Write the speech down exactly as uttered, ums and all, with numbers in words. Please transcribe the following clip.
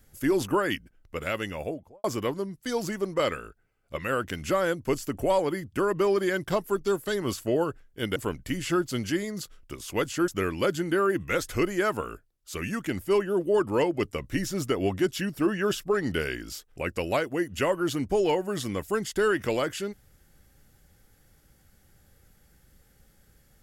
feels great, but having a whole closet of them feels even better. American Giant puts the quality, durability, and comfort they're famous for into from t-shirts and jeans to sweatshirts, their legendary best hoodie ever. So you can fill your wardrobe with the pieces that will get you through your spring days, like the lightweight joggers and pullovers in the French Terry collection,